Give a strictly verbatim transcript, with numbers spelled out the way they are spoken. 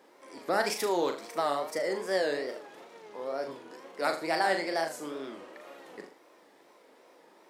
Ich war nicht tot, ich war auf der Insel und du hast mich alleine gelassen.